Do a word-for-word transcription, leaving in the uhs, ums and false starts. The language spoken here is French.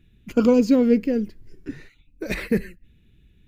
ta relation avec elle.